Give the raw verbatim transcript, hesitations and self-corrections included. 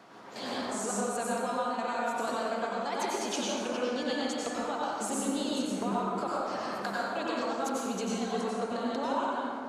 Запланованное равенство работодателей сейчас уже не дает права заменить банков, которые должны быть введены в